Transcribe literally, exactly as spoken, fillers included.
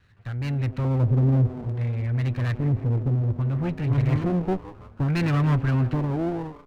también de todos los premios de América Latina, sobre todo cuando fuiste en Telefunco. También le vamos a preguntar a Hugo